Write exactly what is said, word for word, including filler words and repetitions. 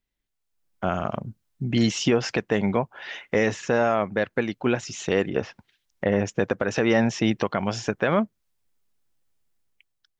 ah, vicios que tengo es ah, ver películas y series. Este, ¿te parece bien si tocamos ese tema?